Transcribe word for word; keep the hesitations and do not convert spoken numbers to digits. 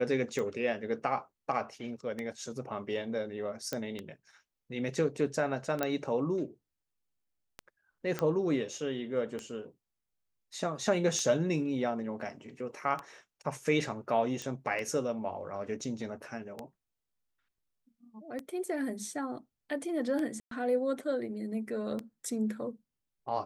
和这个酒店这个大大厅和那个池子旁边的那个森林里面，里面就就站了站了一头鹿，那头鹿也是一个就是像像一个神灵一样那种感觉，就它它非常高，一身白色的毛，然后就静静的看着我。而听起来很像，啊，听起来真的很像《哈利波特》里面那个镜头。哦，